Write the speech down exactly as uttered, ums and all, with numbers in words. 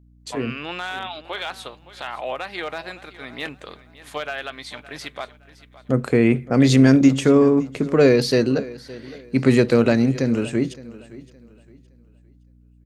Son sí. una, un juegazo, o sea, horas y horas de entretenimiento fuera de la misión principal. Ok, a mí sí me han dicho que pruebe Zelda y pues yo tengo la Nintendo Switch